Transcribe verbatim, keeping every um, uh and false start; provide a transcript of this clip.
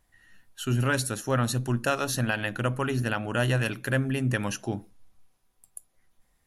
Sus restos fueron sepultados en la necrópolis de la muralla del Kremlin de Moscú.